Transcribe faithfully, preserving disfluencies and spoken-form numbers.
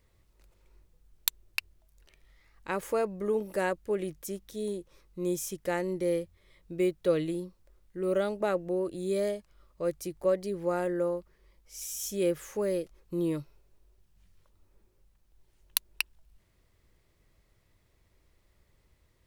Afua belum ga politiki ni sikande betoli lorang gbagbo iye oti Cote d'Ivoire lo siefue nio.